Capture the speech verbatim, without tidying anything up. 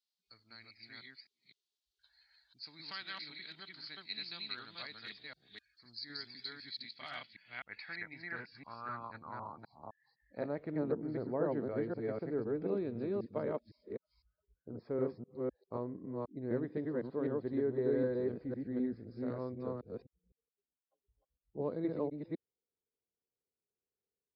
of ninety-three years. And so we find out that we can represent any number of bytes from zero through two fifty-five by turning these bits on and on. And I can represent larger values. I think there are a billion bytes. And so, um, you know, everything from storing video data, M P threes, and sound. Well, anything.